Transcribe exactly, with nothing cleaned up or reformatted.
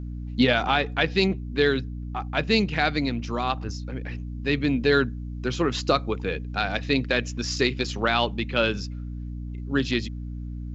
Yeah, I, I think there's I think having him drop is I mean they've been they're they're sort of stuck with it. I, I think that's the safest route because Richie, as you